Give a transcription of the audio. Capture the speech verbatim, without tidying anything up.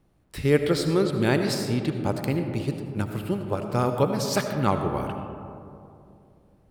Theatres منٛز میانہِ سیٹہِ پتہٕ کنہِ بِہِتھ نفرٕ سُنٛد ورتاو گوٚو مےٚ سخ ناگوار۔